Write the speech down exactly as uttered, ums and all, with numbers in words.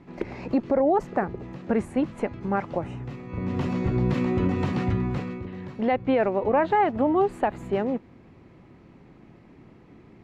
И просто присыпьте морковь. Для первого урожая, думаю, совсем не